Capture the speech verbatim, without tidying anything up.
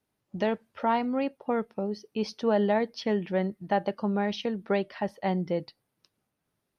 Their primary purpose is to alert children that the commercial break has ended.